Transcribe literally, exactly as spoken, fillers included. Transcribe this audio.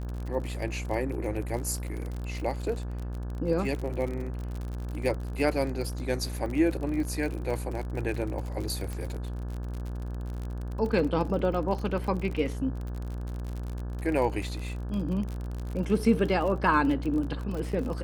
glaube ich, ein Schwein oder eine Gans geschlachtet. Ja. Die hat man dann, die, die hat dann das, die ganze Familie dran gezehrt und davon hat man ja dann auch alles verwertet. Okay, und da hat man dann eine Woche davon gegessen. Genau, richtig. Mhm. Inklusive der Organe, die man damals ja noch